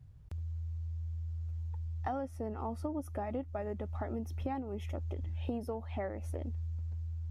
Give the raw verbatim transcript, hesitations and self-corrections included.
Ellison also was guided by the department's piano instructor, Hazel Harrison.